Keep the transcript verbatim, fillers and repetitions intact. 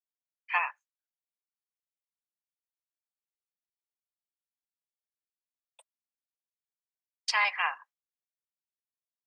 ค่ะใช่ค่ะ